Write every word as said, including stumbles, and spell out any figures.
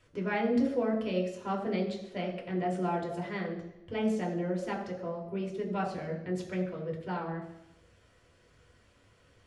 Divide into four cakes half an inch thick and as large as a hand. Place them in a receptacle greased with butter and sprinkled with flour.